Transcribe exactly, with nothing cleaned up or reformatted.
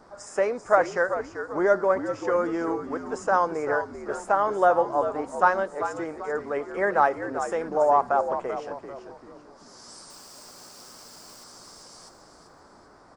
Same pressure. We are going to show you with the sound meter the sound level of the Silent Extreme Ear Blade ear knife in the same blow-off application.